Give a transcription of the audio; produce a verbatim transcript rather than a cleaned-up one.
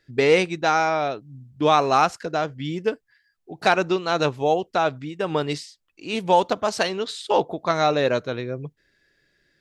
Berg da, do Alasca da vida. O cara do nada volta à vida, mano, e, e volta pra sair no soco com a galera, tá ligado?